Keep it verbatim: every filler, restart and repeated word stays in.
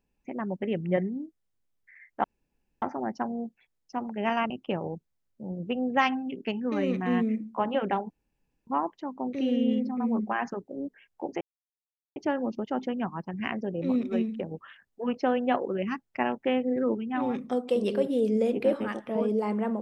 sẽ là một cái điểm nhấn đó. Xong rồi trong trong cái gala này kiểu ừ, vinh danh những cái người ừ, mà ừ, có nhiều đóng góp cho công ừ, ty trong ừ, năm vừa qua, rồi cũng cũng sẽ chơi một số trò chơi nhỏ chẳng hạn, rồi để mọi ừ, ừ, người kiểu vui chơi nhậu rồi hát karaoke cái đồ với nhau ấy. ừ. Ok, vậy có thì gì thì lên kế tôi thấy hoạch cũng vui. rồi làm ra một